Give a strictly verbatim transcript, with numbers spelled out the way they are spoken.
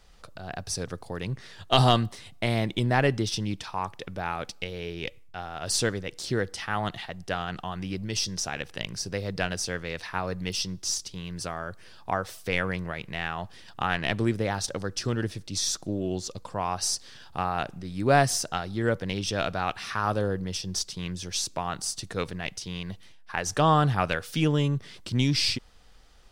uh, episode recording. Um, and in that edition, you talked about a uh, a survey that Kira Talent had done on the admission side of things. So they had done a survey of how admissions teams are are faring right now. Uh, and I believe they asked over two hundred fifty schools across uh, the U S, uh, Europe, and Asia about how their admissions teams' response to COVID nineteen has gone, how they're feeling. Can you share